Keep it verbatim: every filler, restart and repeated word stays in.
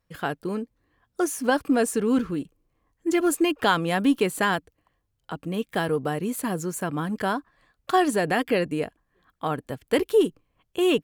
خاتون اس وقت مسرور ہوئی جب اس نے کامیابی کے ساتھ اپنے کاروباری ساز و سامان کا قرض ادا کر دیا اور دفتر کی ایک